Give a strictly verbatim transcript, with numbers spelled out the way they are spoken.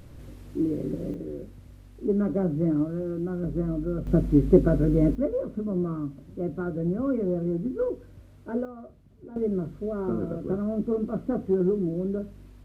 les, les, les magasins, le magasin de statut, c'était pas très bien installé en ce moment. Il n'y avait pas d'oignon, il n'y avait rien du tout. Alors, là, ma foi, quand on ne tourne pas ça sur le monde,